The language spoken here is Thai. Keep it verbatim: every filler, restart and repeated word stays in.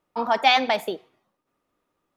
เขาแจ้งไปสิ